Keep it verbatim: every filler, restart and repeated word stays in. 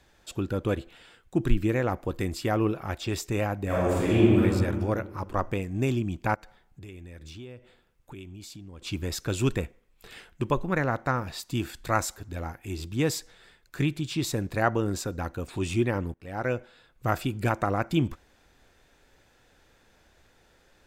ascultători cu privire la potențialul acesteia de a oferi un rezervor aproape nelimitat de energie cu emisii nocive scăzute. După cum relata Steve Trask de la S B S, criticii se întreabă însă dacă fuziunea nucleară va fi gata la timp.